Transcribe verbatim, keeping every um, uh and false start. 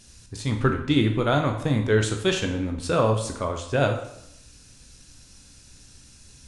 They seem pretty deep, but I don't think they're sufficient in themselves to cause death.